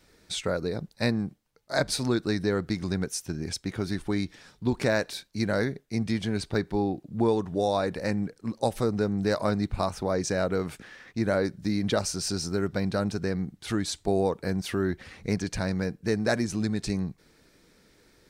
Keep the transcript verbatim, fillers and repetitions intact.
Australia. And absolutely, there are big limits to this, because if we look at, you know, Indigenous people worldwide and offer them their only pathways out of, you know, the injustices that have been done to them through sport and through entertainment, then that is limiting